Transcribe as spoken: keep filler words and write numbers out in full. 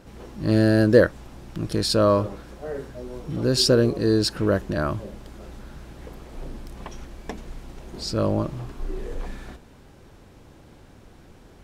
and there. Okay, so this setting is correct now. So